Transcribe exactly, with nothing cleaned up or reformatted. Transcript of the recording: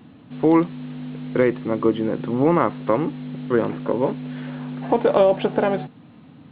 full rate na godzinę dwunastą, wyjątkowo. Postaramy się